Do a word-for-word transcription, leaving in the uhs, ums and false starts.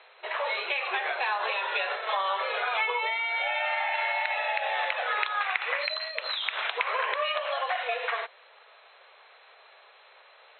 Okay, I'm Sally. I'm Beth's mom.